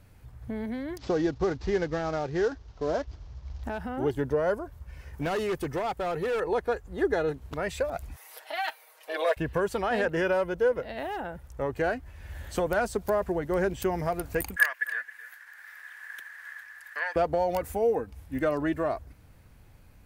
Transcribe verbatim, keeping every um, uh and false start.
Mm-hmm. So you'd put a tee in the ground out here, correct? Uh-huh. With your driver. Now you get to drop out here. Look, you got a nice shot. Yeah. Hey, lucky person, I had to hit out of a divot. Yeah. Okay. So that's the proper way. Go ahead and show them how to take the drop again. That ball went forward. You got to redrop.